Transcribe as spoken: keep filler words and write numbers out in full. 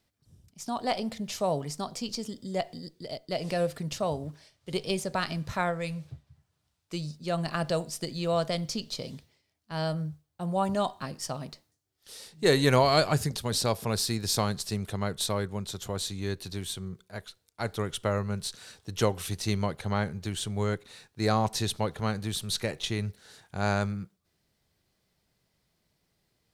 it's not letting control. It's not teachers let, let, letting go of control, but it is about empowering the young adults that you are then teaching. Um, and why not outside? Yeah, you know, I, I think to myself when I see the science team come outside once or twice a year to do some ex- outdoor experiments, the geography team might come out and do some work, the artist might come out and do some sketching. Um,